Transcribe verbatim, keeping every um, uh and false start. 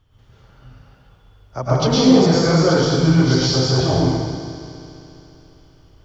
А почему мне сказали, что ты любишь сосать хуй?